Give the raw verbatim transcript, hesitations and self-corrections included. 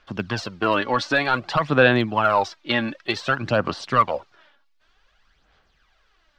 with a disability, or saying I'm tougher than anyone else in a certain type of struggle.